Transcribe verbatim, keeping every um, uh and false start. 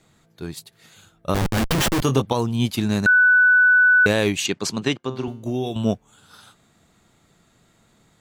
То есть э, найти что-то дополнительное, посмотреть по-другому.